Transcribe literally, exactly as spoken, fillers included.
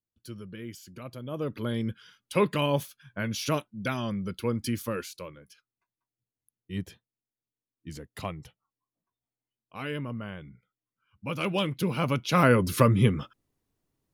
to the base, got another plane, took off, and shot down the twenty-first on it. It is a cunt. I am a man, but I want to have a child from him.